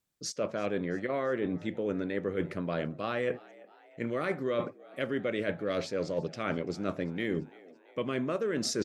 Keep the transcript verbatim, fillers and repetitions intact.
stuff out in your yard and people in the neighborhood come by and buy it. And where I grew up, everybody had garage sales all the time. It was nothing new. But my mother and sister